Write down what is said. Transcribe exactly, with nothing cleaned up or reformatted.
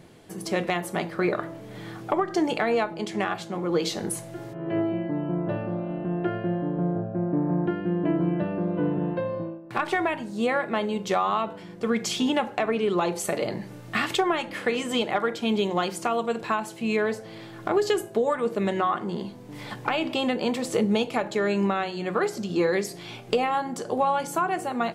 to advance my career. I worked in the area of international relations. After about a year at my new job, the routine of everyday life set in. After my crazy and ever-changing lifestyle over the past few years, I was just bored with the monotony. I had gained an interest in makeup during my university years, and while I saw it as my